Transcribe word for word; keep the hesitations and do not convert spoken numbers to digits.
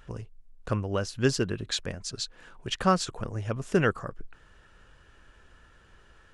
come the less visited expanses, which consequently have a thinner carpet.